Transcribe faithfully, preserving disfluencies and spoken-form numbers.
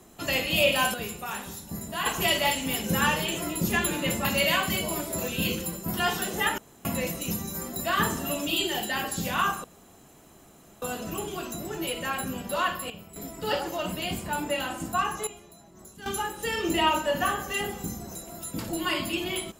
Loteriei la doi pași. Stația de alimentare, Miceanu de material de construit, la șosea găsit. Gaz, lumină, dar și apă. Drumuri bune, dar nu toate. Toți vorbesc cam de la spate. Să învățăm de altă dată cum mai bine